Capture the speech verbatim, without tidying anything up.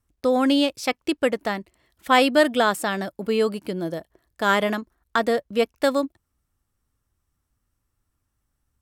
തോണിയെ ശക്തിപ്പെടുത്താൻ ഫൈബർ ഗ്ലാസാണ് ഉപയോഗിക്കുന്നത്, കാരണം അത് വ്യക്തവും